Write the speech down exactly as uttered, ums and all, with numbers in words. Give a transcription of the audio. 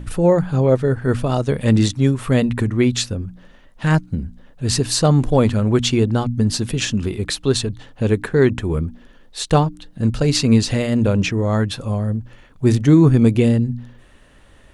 Before, however, her father and his new friend could reach them, Hatton, as if some point on which he had not been sufficiently explicit had occurred to him, stopped and, placing his hand on Gerard's arm, withdrew him again